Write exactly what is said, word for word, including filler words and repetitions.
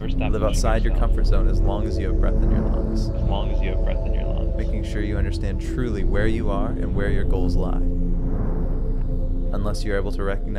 Live outside your comfort zone as long as you have breath in your lungs. As long as you have breath in your lungs. Making sure you understand truly where you are and where your goals lie. Unless you're able to recognize